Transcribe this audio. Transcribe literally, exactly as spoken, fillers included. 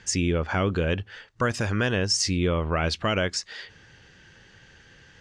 C E O of How Good, Bertha Jimenez, C E O of Rise Products,